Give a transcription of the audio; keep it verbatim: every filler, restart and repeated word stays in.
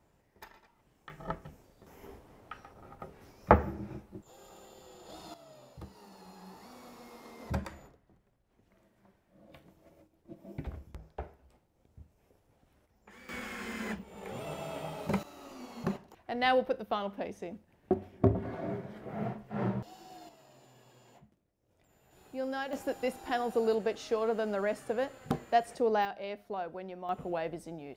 And now we'll put the final piece in. You'll notice that this panel's a little bit shorter than the rest of it. That's to allow airflow when your microwave is in use.